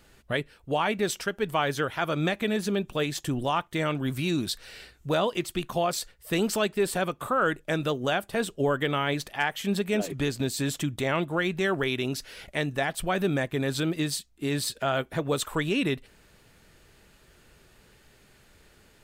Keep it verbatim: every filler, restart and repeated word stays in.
right? Why does TripAdvisor have a mechanism in place to lock down reviews? Well, it's because things like this have occurred and the left has organized actions against right. businesses to downgrade their ratings, and that's why the mechanism is is uh, was created.